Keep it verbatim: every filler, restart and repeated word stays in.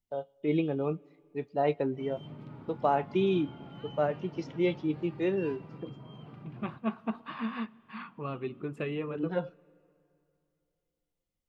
Feeling alone reply कर दिया। तो पार्टी तो पार्टी किस लिए की थी फिर? वाह बिल्कुल सही है मतलब। मतलब